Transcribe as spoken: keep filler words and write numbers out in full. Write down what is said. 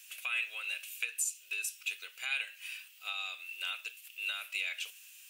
find one that fits this particular pattern, um, not the not the actual